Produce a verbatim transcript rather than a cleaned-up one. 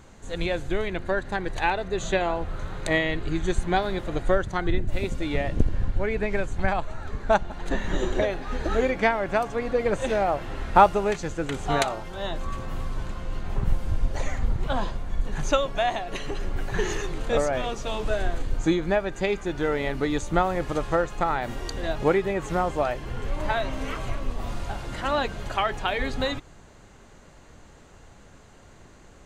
And he has durian the first time it's out of the shell, and he's just smelling it for the first time. He didn't taste it yet. What do you think of the smell? Hey, look at the camera. Tell us what you think of the smell. How delicious does it smell? Oh, man. It's so bad. It right. smells so bad. So you've never tasted durian, but you're smelling it for the first time. Yeah. What do you think it smells like? Kind of like car tires, maybe?